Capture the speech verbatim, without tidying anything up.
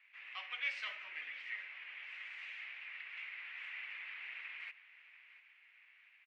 अपने शब्दों में लिखिए।